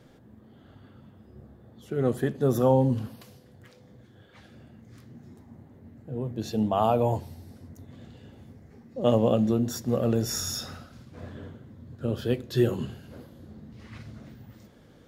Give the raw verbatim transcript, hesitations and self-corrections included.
Schöner Fitnessraum. Ja, ein bisschen mager. Aber ansonsten alles perfekt hier.